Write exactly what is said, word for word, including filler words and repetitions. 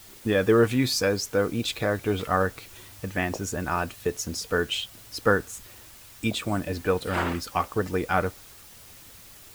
Yeah, the review says, though, each character's arc advances in odd fits and spurts, spurts. Each one is built around these awkwardly out of